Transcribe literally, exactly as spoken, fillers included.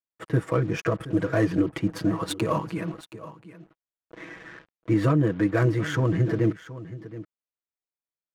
vollgestopft mit Reisenotizen aus Georgien. Die Sonne begann sich schon hinter dem